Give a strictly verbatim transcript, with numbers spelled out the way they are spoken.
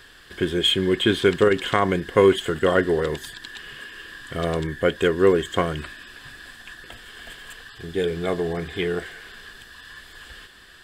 position, which is a very common pose for gargoyles, um, but they're really fun. And get another one here.